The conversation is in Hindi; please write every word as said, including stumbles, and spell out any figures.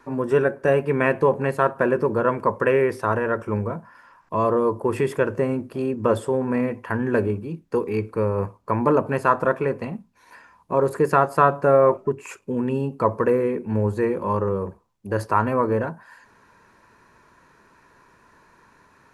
मुझे लगता है कि मैं तो अपने साथ पहले तो गर्म कपड़े सारे रख लूँगा। और कोशिश करते हैं कि बसों में ठंड लगेगी तो एक अ, कंबल अपने साथ रख लेते हैं। और उसके साथ साथ अ, कुछ ऊनी कपड़े, मोजे और दस्ताने वगैरह।